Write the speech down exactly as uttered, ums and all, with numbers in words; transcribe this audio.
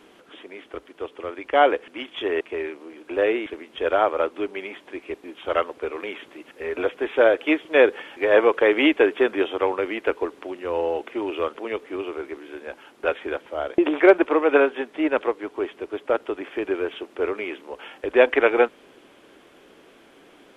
sinistra piuttosto radicale, dice che lei, se vincerà, avrà due ministri che saranno peronisti. E la stessa Kirchner evoca Evita dicendo io sarò un Evita col pugno chiuso, il pugno chiuso perché bisogna darsi da fare. Il grande problema dell'Argentina è proprio questo, questo atto di fede verso il peronismo, ed è anche la grande